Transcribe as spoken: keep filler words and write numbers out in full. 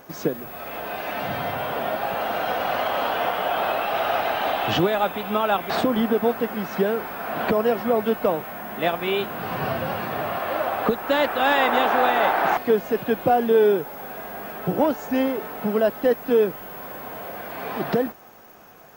Joué rapidement, l'arbitre. Solide, bon technicien. Corner joué en deux temps. L'Herby. Coup de tête, ouais, bien joué. Que cette balle brossée pour la tête d'El